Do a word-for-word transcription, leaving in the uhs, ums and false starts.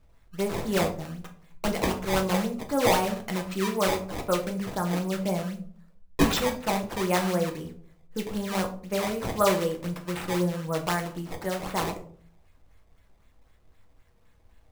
This healed him, and after a moment's delay and a few words spoken to someone within, Richard sent the young lady, who came out very slowly into the saloon where Barnaby still sat.